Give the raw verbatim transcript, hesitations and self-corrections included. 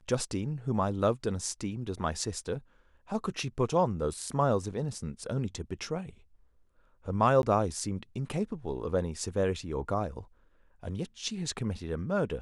Justine, whom I loved and esteemed as my sister, how could she put on those smiles of innocence only to betray? Her mild eyes seemed incapable of any severity or guile, and yet she has committed a murder